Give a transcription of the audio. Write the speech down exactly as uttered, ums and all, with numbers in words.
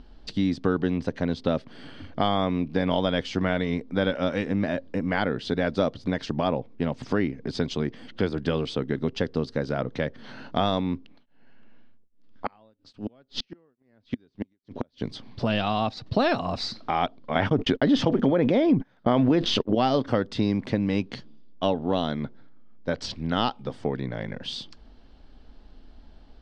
whiskeys, bourbons, that kind of stuff, um, then all that extra money, that uh, it, it matters. It adds up. It's an extra bottle, you know, for free, essentially, because their deals are so good. Go check those guys out, okay? Um, Alex, what's your, let me ask you this, let me get some questions. Playoffs. Playoffs. Uh, I, hope, I just hope we can win a game. Um, which wildcard team can make a run that's not the forty-niners?